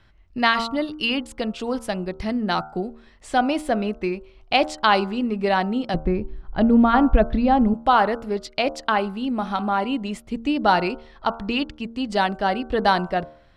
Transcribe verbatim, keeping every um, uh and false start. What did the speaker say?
National AIDS control ਸੰਗਠਨ NACO ਸਮੇਂ ਸਮੇਂ ਤੇ ਐੱਚ ਆਈ ਵੀ ਨਿਗਰਾਨੀ ਅਤੇ ਅਨੁਮਾਨ ਪ੍ਰਕਿਰਿਆ ਨੂੰ ਭਾਰਤ ਵਿੱਚ ਐੱਚ ਆਈ ਵੀ ਮਹਾਮਾਰੀ ਦੀ ਸਥਿਤੀ ਬਾਰੇ ਅਪਡੇਟ ਕੀਤੀ ਜਾਣਕਾਰੀ ਪ੍ਰਦਾਨ ਕਰਦਾ ਹੈ।